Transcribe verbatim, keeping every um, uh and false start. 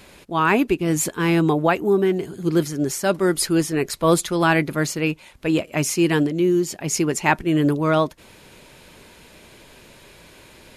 Why? Because I am a white woman who lives in the suburbs, who isn't exposed to a lot of diversity, but yet I see it on the news. I see what's happening in the world.